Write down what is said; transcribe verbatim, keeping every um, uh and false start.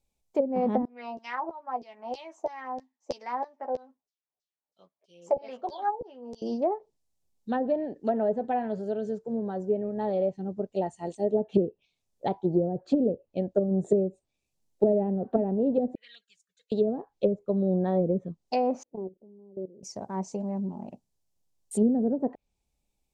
Tiene Ajá. también ajo, mayonesa, cilantro. Okey, Se es como licúa y y ya. más bien, bueno, eso para nosotros es como más bien un aderezo, ¿no? Porque la salsa es la que la que lleva chile. Entonces, para no para mí, yo así de lo que escucho que lleva, es como un aderezo. Exacto, un aderezo, así mismo es. Sí, nosotros acá